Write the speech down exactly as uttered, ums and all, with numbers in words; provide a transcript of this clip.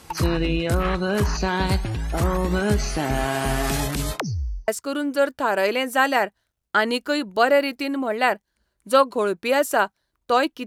to the other side, other side. खास करून जर थारायलें जाल्यार आनीकय बरे रितीन म्हणल्यार जो घोळपी आसा तोय कितें